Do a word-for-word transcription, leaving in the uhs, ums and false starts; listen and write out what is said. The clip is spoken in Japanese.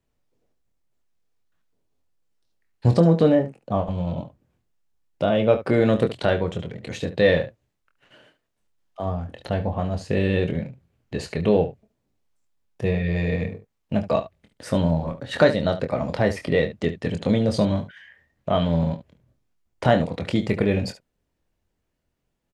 もともとね、あの、大学の時、タイ語をちょっと勉強してて、はい、でタイ語話せるんですけど、で、なんか、その、社会人になってからもタイ好きでって言ってると、みんなその、あの、タイのこと聞いてくれるんですよ。